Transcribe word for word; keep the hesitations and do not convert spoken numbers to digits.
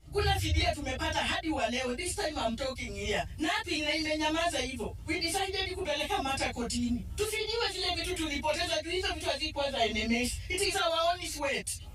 Kuna fidia tumepata hadi wa leo. This time I'm talking here. Nothing na imenyamaza hivyo. We decided kupeleka mata kotini. Tufidiwe zile vitu tulipoteza, juu hizo vitu hazikuwa za N M S. It is our own sweat.